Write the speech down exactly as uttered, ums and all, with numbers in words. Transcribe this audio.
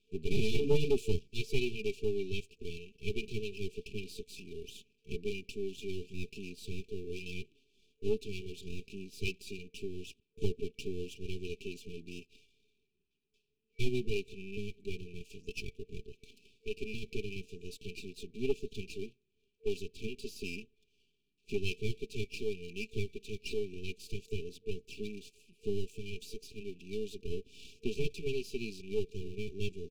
But uh, wonderful. I fell in it before we left, Brian. I've been coming here for twenty-six years. I've been on tours here, hockey, soccer, why not? Old-timers hockey, sightseeing tours, corporate tours, whatever the case may be. Everybody cannot get enough of the Czech Republic. They cannot get enough of this country. It's a beautiful country. There's a ton to see. If you like architecture and unique architecture, you like stuff that was built three, four, five, six hundred years ago, there's not too many cities in Europe that are on that level.